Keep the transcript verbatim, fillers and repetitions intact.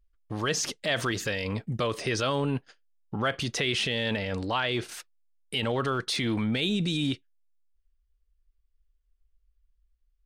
risk everything, both his own reputation and life, in order to maybe